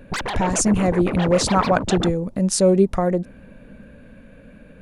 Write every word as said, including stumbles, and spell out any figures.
passing heavy and wist not what to do, and so departed.